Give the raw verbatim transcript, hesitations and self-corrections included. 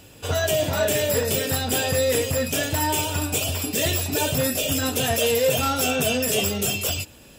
Hare Hare Krishna Hare Krishna Krishna Krishna Hare Hare